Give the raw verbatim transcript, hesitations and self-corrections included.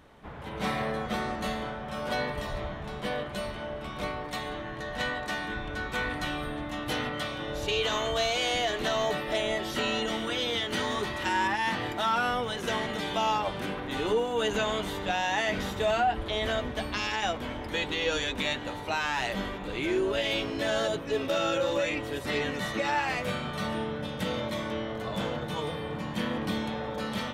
She don't wear no pants, she don't wear no tie. Always on the ball, always on strike. Strutting up the aisle, big deal, you get to fly. But you ain't nothing but a waitress in the sky.